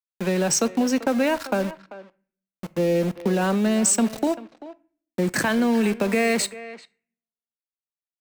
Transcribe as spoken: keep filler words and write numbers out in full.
ולעשות מוזיקה ביחד. וכולם שמחו. והתחלנו להיפגש